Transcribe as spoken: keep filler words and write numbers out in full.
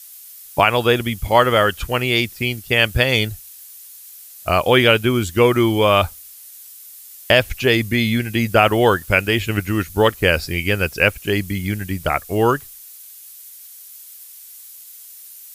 Final day to be part of our twenty eighteen campaign. Uh, all you got to do is go to uh, F J B unity dot org, Foundation of Jewish Broadcasting. Again, that's F J B unity dot org.